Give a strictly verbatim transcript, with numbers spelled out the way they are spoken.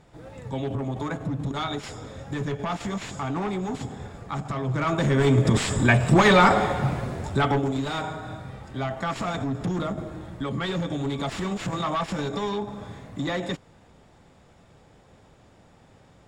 como promotores culturales, desde espacios anónimos hasta los grandes eventos. La escuela, la comunidad, la casa de cultura, los medios de comunicación son la base de todo y hay que